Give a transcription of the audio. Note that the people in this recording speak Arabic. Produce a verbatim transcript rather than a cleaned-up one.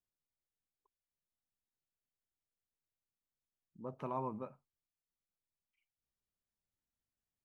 بطل عبط بقى.